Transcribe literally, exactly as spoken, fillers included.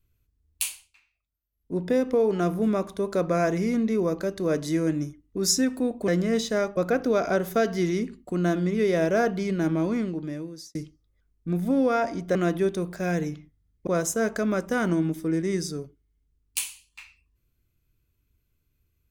Upepo unavuma kutoka bahari Hindi wakati wa jioni. Usiku kunanyesha, wakati wa alfajiri kuna milio ya radi na mawingu meusi. Mvua itana joto kali kwa saa kama tano mfululizo.